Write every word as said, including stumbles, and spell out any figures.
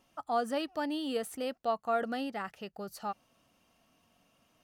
अझै पनि यसले पकडमै राखेको छ।